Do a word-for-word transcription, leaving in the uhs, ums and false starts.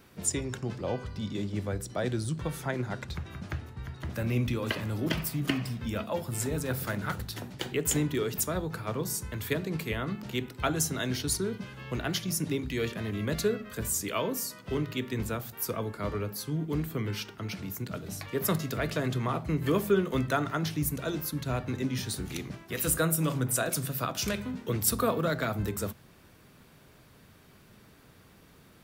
Zehen Knoblauch, die ihr jeweils beide super fein hackt. Dann nehmt ihr euch eine rote Zwiebel, die ihr auch sehr, sehr fein hackt. Jetzt nehmt ihr euch zwei Avocados, entfernt den Kern, gebt alles in eine Schüssel und anschließend nehmt ihr euch eine Limette, presst sie aus und gebt den Saft zur Avocado dazu und vermischt anschließend alles. Jetzt noch die drei kleinen Tomaten würfeln und dann anschließend alle Zutaten in die Schüssel geben. Jetzt das Ganze noch mit Salz und Pfeffer abschmecken und Zucker oder Agavendicksaft.